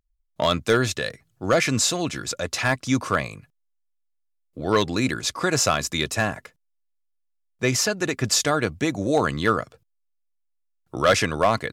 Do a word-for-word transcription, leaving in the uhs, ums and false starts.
On Thursday, Russian soldiers attacked Ukraine. World leaders criticized the attack. They said that it could start a big war in Europe. Russian rockets